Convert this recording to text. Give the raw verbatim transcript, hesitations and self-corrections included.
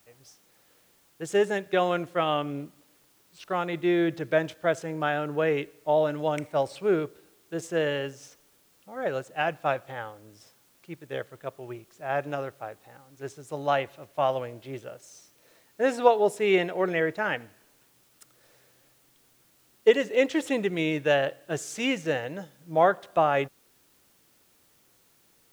times. This isn't going from scrawny dude to bench pressing my own weight all in one fell swoop. This is, all right, let's add five pounds. Keep it there for a couple weeks. Add another five pounds. This is the life of following Jesus. And this is what we'll see in ordinary time. It is interesting to me that a season marked by